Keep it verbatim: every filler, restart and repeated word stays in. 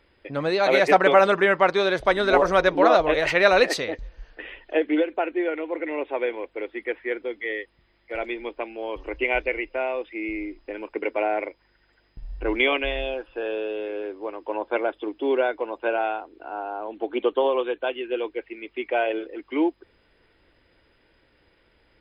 No me diga que ya está preparando el primer partido del Español de la próxima temporada, porque ya sería la leche. El primer partido no, porque no lo sabemos, pero sí que es cierto que, que ahora mismo estamos recién aterrizados y tenemos que preparar reuniones, eh, bueno, conocer la estructura, conocer a, a un poquito todos los detalles de lo que significa el, el club.